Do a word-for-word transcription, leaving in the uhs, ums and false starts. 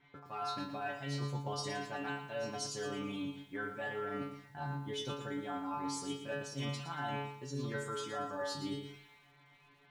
class went by. High school football stands for that. That doesn't necessarily mean you're a veteran. Um, you're still pretty young, obviously, but at the same time, this isn't your first year on varsity.